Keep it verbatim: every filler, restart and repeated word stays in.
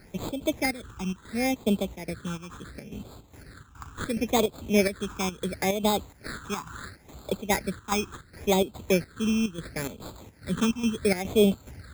The sympathetic and parasympathetic nervous systems. Sympathetic nervous system is all about stress. It's about the fight, flight, or flee response. And sometimes it also